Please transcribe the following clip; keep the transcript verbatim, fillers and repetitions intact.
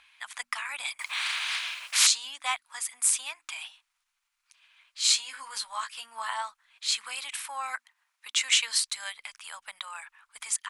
of the garden, she that was enceinte, she who was walking while she waited for. Petruchio stood at the open door with his